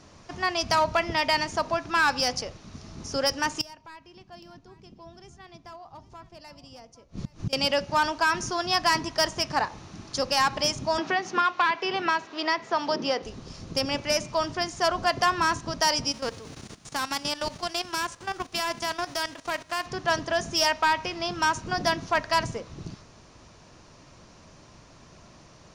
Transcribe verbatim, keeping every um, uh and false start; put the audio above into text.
ભાજપના નેતાઓ પણ નડ્ડાના સપોર્ટમાં આવ્યા છે। સુરતમાં સી આર પાટીલે કહ્યું હતું કે કોંગ્રેસના નેતાઓ અફવા ફેલાવી રહ્યા છે, તેને રોકવાનું કામ સોનિયા ગાંધી કરશે ખરા। જોકે આ પ્રેસ કોન્ફરન્સમાં પાટીલે માસ્ક વિના જ સંબોધી હતી। તેમણે પ્રેસ કોન્ફરન્સ શરૂ કરતા માસ્ક ઉતારી દીધું હતું। સામાન્ય લોકોને માસ્કનો રૂપિયા હજારનો દંડ ફટકારતું તંત્ર સી આર પાટીલને માસ્કનો દંડ ફટકારશે।